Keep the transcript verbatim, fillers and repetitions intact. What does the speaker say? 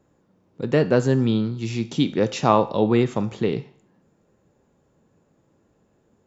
but that doesn't mean you should keep your child away from play